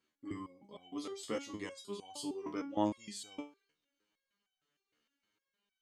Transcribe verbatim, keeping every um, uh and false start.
who uh, was our special guest, was also a little bit wonky, so